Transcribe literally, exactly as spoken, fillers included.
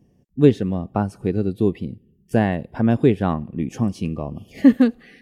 为什么巴斯奎特的作品在拍卖会上屡创新高呢？